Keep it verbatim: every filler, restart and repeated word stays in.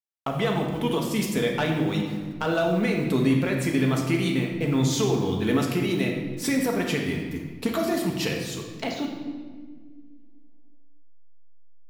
Abbiamo potuto assistere, ai noi, all'aumento dei prezzi delle mascherine e non solo delle mascherine senza precedenti. Che cosa è successo? È successo.